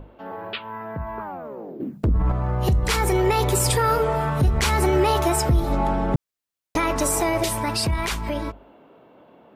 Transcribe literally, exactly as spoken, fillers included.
It doesn't make us strong, it doesn't make us weak. Tied to service like shot free.